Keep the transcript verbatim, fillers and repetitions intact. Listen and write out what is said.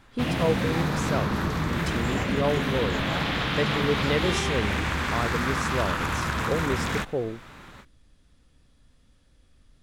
He told me himself, continued the old lawyer, that he had never seen either Miss Lawrence or Mister Paul